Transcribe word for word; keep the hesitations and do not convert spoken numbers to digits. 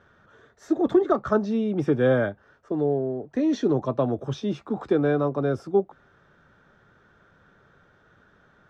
すごいとにかく感じいい店で、その店主の方も腰低くてね、なんかねすごく